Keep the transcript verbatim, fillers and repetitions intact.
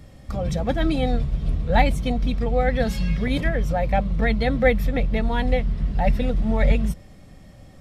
culture. But I mean, light-skinned people were just breeders. Like I bred them bred to make them one day. I feel look more eggs.